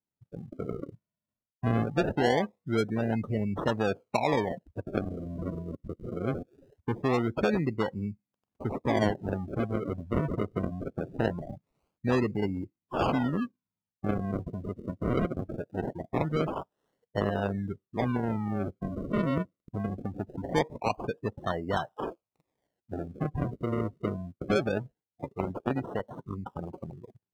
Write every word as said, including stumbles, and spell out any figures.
Uh, this day, we are going to uncover follow-up before returning to Britain to start on further adventure films for Soma, notably She, and London in nineteen sixty-six opposite with How Wet, and two posters from Vivid that was eighty-six in twenty twenty-one.